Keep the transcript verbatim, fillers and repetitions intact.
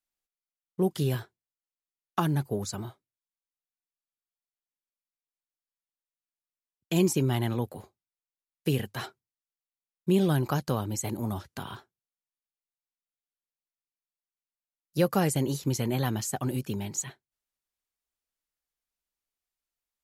Lukija Anna Kuusamo. Ensimmäinen luku. Virta. Milloin katoamisen unohtaa? Jokaisen ihmisen elämässä on ytimensä.